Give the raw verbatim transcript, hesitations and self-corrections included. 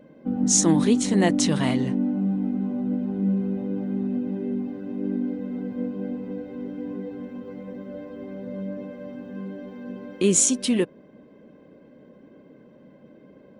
Son rythme naturel. Et si tu le